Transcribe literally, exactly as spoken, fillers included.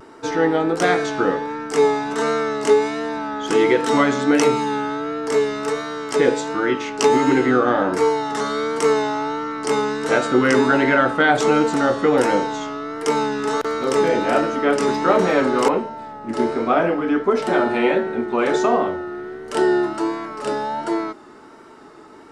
string on the backstroke. So you get twice as many hits for each movement of your arm. That's the way we're going to get our fast notes and our filler notes. Okay, now that you got your strum hand going, you can combine it with your push-down hand and play a song.